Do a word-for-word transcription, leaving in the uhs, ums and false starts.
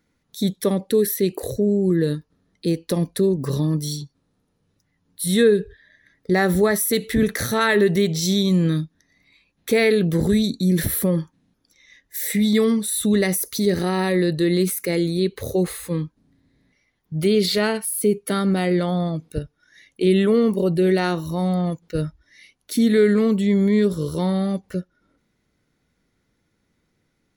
qui tantôt s'écroule et tantôt grandit. Dieu, la voix sépulcrale des djinns, quel bruit ils font! Fuyons sous la spirale de l'escalier profond. Déjà s'éteint ma lampe, et l'ombre de la rampe, qui le long du mur rampe,